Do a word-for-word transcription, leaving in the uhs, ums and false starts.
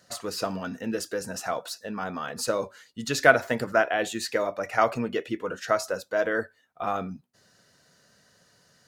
with someone in this business helps in my mind. So you just got to think of that as you scale up. Like, how can we get people to trust us better? Um,